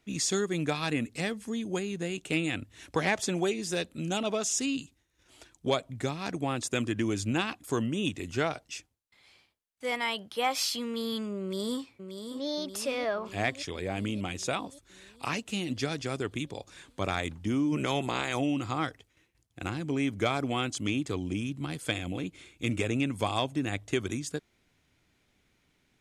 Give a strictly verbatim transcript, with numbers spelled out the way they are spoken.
be serving God in every way they can, perhaps in ways that none of us see. What God wants them to do is not for me to judge. Then I guess you mean me? Me? Me too. Actually, I mean myself. I can't judge other people, but I do know my own heart. And I believe God wants me to lead my family in getting involved in activities that